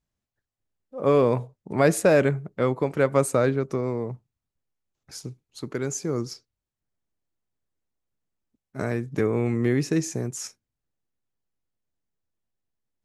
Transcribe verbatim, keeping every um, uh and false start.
Oh, mas sério, eu comprei a passagem, eu tô su- super ansioso. Aí deu mil e seiscentos.